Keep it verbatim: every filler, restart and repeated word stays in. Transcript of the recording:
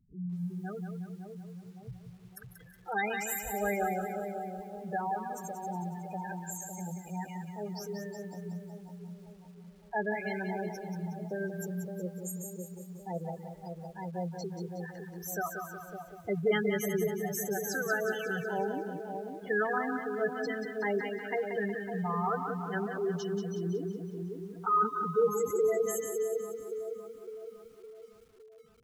I spoil dogs and cats and ant horses and other animals and birds and fish. I love I love to do that. So, again, this is Sister Rise from Home. Caroline Lifton, I hyphen Mogg, M O G G. Um, this is